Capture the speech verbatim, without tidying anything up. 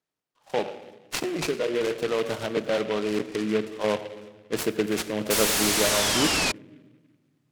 خب چه میشد اگر اطلاعات همه درباره پریودها مثل پزشک منتخب جهان بود؟